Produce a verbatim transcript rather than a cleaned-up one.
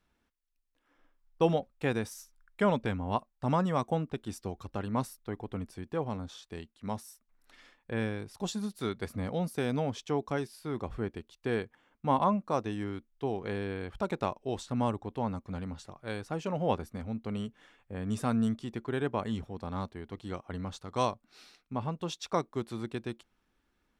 どうも K です。今日のテーマはたまにはコンテキストを語りますということについてお話ししていきます。えー少しずつですね音声の視聴回数が増えてきて、まあアンカーで言うと、えー、に桁を下回ることはなくなりました。えー最初の方はですね本当に、えーに、さんにん聞いてくれればいい方だなという時がありましたが、まあ、半年近く続けてき